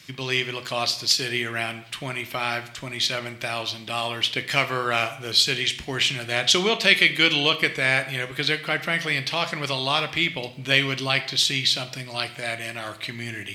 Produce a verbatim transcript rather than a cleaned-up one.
We believe it'll cost the city around twenty-five thousand dollars, twenty-seven thousand dollars to cover uh, the city's portion of that. So we'll take a good look at that, you know, because quite frankly, in talking with a lot of people, they would like to see something like that in our community.